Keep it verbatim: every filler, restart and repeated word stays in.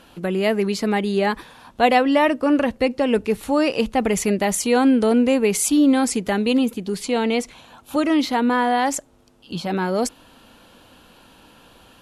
Municipalidad de Villa María para hablar con respecto a lo que fue esta presentación donde vecinos y también instituciones fueron llamadas y llamados